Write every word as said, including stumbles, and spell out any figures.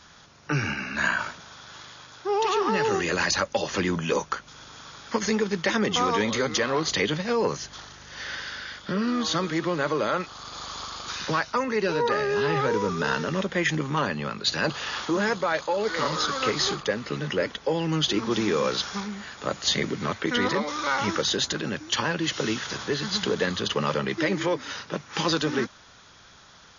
Now, oh. Did you never realize how awful you look? Well, think of the damage you are doing to your general state of health. Oh, some people never learn. Why, only the other day I heard of a man, and not a patient of mine, you understand, who had, by all accounts, a case of dental neglect almost equal to yours. But he would not be treated. He persisted in a childish belief that visits to a dentist were not only painful, but positively